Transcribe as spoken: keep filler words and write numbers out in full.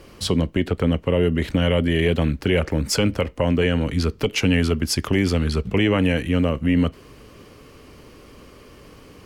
Osobno pitate, napravio bih najradije jedan triatlon centar, pa onda imamo i za trčanje, i za biciklizam, i za plivanje, i onda vi imate